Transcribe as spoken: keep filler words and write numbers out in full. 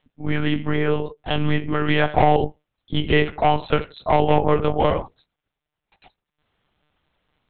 Willie Brill, and with Maria Hall, he gave concerts all over the world.